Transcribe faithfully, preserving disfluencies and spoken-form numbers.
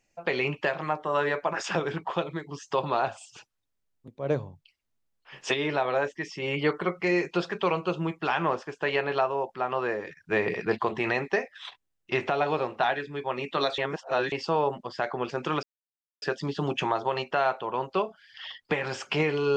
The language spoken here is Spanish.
pelea interna todavía para saber cuál me gustó más. Muy parejo. Sí, la verdad es que sí. Yo creo que, entonces que Toronto es muy plano, es que está ya en el lado plano de, de- del continente. Y está el lago de Ontario, es muy bonito. La ciudad me está- hizo, o sea, como el centro de la ciudad se me hizo mucho más bonita Toronto, pero es que el